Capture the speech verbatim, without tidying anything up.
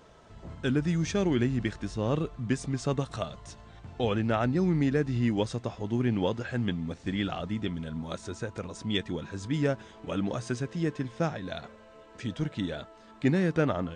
الذي يشار إليه باختصار باسم صداقات، أعلن عن يوم ميلاده وسط حضور واضح من ممثلي العديد من المؤسسات الرسمية والحزبية والمؤسساتية الفاعلة في تركيا، كناية عن